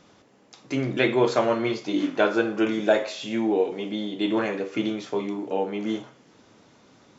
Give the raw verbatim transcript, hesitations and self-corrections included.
think let go of someone means they doesn't really likes you, or maybe they don't have the feelings for you, or maybe